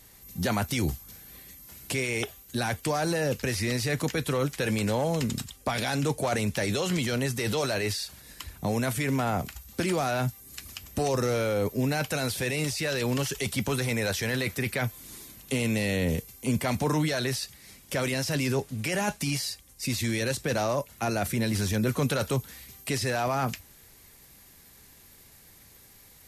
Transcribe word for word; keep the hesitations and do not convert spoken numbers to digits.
llamativo, que la actual eh, presidencia de Ecopetrol terminó pagando cuarenta y dos millones de dólares a una firma privada por eh, una transferencia de unos equipos de generación eléctrica en, eh, en Campos Rubiales que habrían salido gratis si se hubiera esperado a la finalización del contrato que se daba